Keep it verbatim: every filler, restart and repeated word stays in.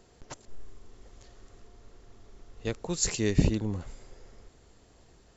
якутские фильмы